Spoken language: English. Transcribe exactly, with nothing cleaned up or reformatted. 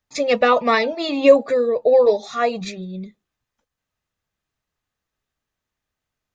About my mediocre oral hygiene.